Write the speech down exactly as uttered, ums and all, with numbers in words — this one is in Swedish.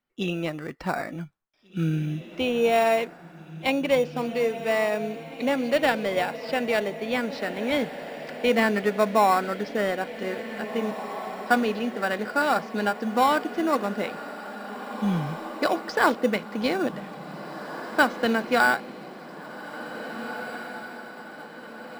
ingen return. Mm. Det är en grej som du eh, nämnde där, Mia, kände jag lite igenkänning i. Det är det här när du var barn och du säger att, du, att din familj inte var religiös, men att du bad till någonting. Mm. Jag har också alltid bett till Gud. Fastän att jag